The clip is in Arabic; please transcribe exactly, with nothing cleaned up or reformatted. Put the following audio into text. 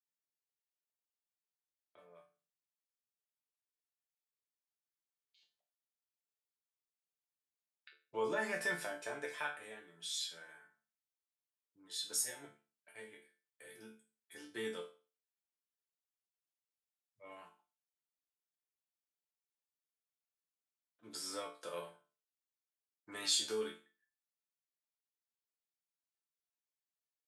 آه. والله هي تنفع، انت عندك حق يعني، مش مش بس هي م- هي ال- البيضة. اه بالظبط اه. ماشي دوري.